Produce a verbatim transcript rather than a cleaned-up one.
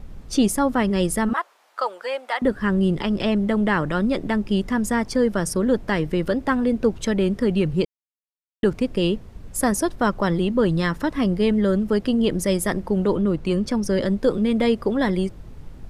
Chỉ sau vài ngày ra mắt, cổng game đã được hàng nghìn anh em đông đảo đón nhận đăng ký tham gia chơi và số lượt tải về vẫn tăng liên tục cho đến thời điểm hiện. Được thiết kế, sản xuất và quản lý bởi nhà phát hành game lớn với kinh nghiệm dày dặn cùng độ nổi tiếng trong giới ấn tượng nên đây cũng là lý